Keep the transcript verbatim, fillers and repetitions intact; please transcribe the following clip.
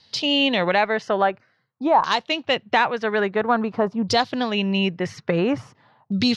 teen or whatever. So like, yeah, I think that that was a really good one because you definitely need the space